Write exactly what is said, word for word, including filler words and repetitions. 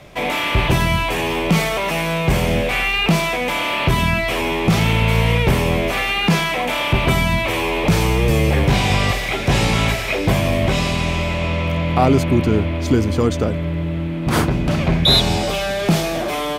Alles Gute, Schleswig-Holstein.